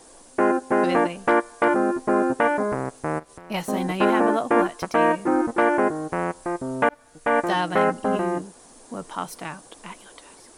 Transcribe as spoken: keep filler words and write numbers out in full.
Really? Yes, I know you have a lot of work to do. Darling, you were passed out at your